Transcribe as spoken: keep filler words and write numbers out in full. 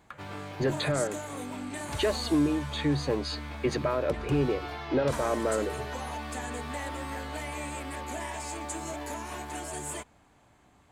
The term "just me two cents" is about opinion, not about money.